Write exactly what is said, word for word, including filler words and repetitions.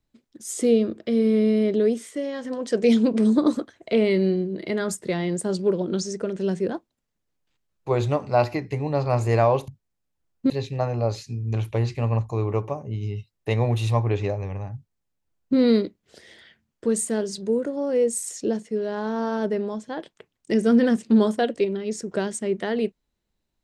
Sí, eh, lo hice hace mucho tiempo en, en Austria, en Salzburgo. No sé si conoces la ciudad. Pues no, la verdad es que tengo unas ganas de ir a Austria. Es una de las de los países que no conozco de Europa y tengo muchísima curiosidad, de verdad. Mm, pues Salzburgo es la ciudad de Mozart. Es donde nació Mozart, tiene ahí su casa y tal.